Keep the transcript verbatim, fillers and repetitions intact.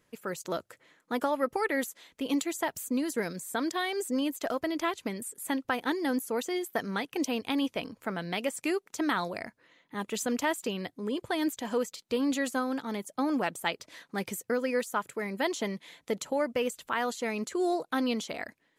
first look. Like all reporters, The Intercept's newsroom sometimes needs to open attachments sent by unknown sources that might contain anything from a mega scoop to malware. After some testing, Lee plans to host Danger Zone on its own website, like his earlier software invention, the Tor-based file-sharing tool OnionShare.